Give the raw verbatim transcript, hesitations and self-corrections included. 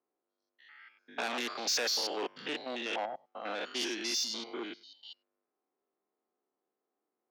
Là, les concepts sont prépondérants dans la prise de décision politique.